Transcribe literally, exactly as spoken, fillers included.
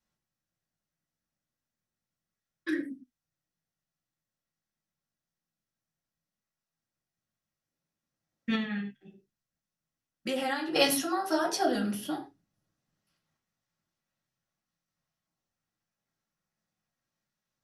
Hımm. Bir herhangi bir enstrüman falan çalıyor musun?